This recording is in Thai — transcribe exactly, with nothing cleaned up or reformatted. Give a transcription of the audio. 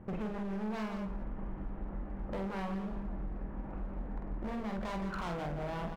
ดีมันยังยังรู้ไหมเรื่องนั้นกลายเป็นข่าวใหญ่ไปแล้ว